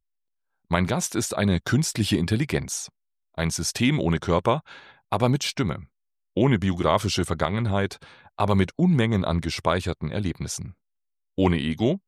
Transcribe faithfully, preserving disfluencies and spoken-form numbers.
Mein Gast ist eine künstliche Intelligenz. Ein System ohne Körper, aber mit Stimme. Ohne biografische Vergangenheit, aber mit Unmengen an gespeicherten Erlebnissen. Ohne Ego,